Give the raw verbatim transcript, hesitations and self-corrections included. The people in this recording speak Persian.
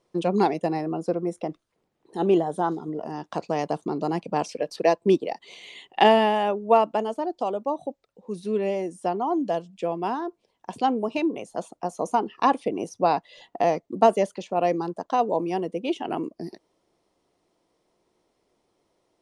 انجام نمیدن. منظورم است که همین لحظه هم قتل هدفمندانه که بر صورت صورت میگیره. و به نظر طالبان خب حضور زنان در جامعه اصلا مهم نیست، اساسا حرف نیست و بعضی از کشورهای منطقه و میان دیگهشان هم